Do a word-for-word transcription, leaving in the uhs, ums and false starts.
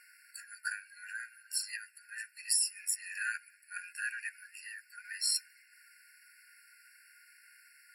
gukangurira isi yakomeje kwisinzira mu Rwanda ruri mu bihe bikomeye.